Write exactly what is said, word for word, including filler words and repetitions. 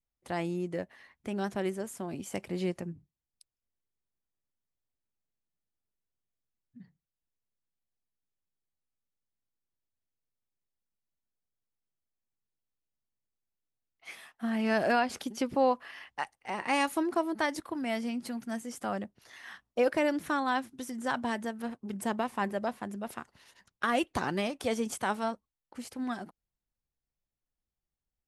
traída, tenho atualizações, você acredita? Ai, eu, eu acho que, tipo, é, é a fome com a vontade de comer a gente junto nessa história. Eu querendo falar, preciso desabar, desaba- desabafar, desabafar, desabafar. Aí tá, né, que a gente tava acostumado.